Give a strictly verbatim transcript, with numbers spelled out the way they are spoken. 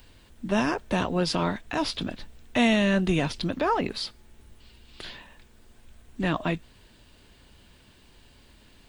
that that was our estimate and the estimate values. Now I